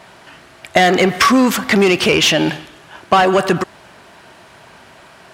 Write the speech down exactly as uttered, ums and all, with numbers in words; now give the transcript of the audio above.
and improve communication by what the